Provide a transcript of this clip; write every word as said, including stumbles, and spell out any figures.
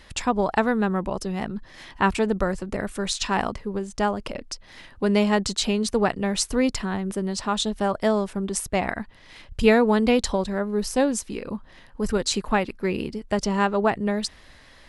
trouble ever memorable to him after the birth of their first child, who was delicate, when they had to change the wet nurse three times and Natasha fell ill from despair. Pierre one day told her of Rousseau's view, with which he quite agreed, that to have a wet nurse